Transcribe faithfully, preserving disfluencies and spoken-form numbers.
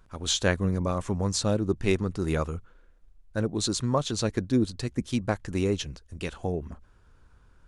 I was staggering about from one side of the pavement to the other, and it was as much as I could do to take the key back to the agent and get home.